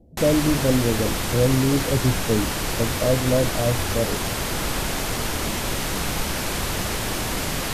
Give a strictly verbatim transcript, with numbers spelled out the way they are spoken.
can be vulnerable and need assistance, but I do not ask for it.